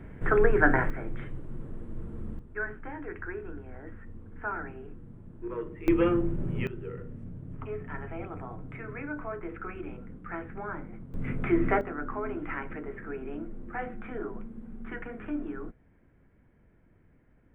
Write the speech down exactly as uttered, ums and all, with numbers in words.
to leave a message. Your standard greeting is, sorry, Motiva user is unavailable. To re-record this greeting, press one. To set the recording time for this greeting, press two. To continue,